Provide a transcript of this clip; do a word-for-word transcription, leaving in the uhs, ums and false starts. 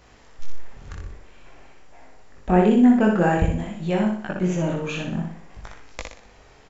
полина гагарина я обезоружена